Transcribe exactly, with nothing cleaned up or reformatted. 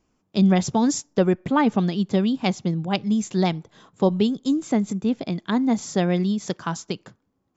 In response, the reply from the eatery has been widely slammed for being insensitive and unnecessarily sarcastic